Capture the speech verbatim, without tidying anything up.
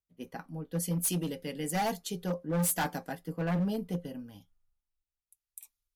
età molto sensibile per l'esercito, lo è stata particolarmente per me.